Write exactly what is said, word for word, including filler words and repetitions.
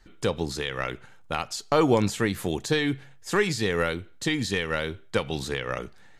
double zero. That's oh one three four two, three zero two zero double zero.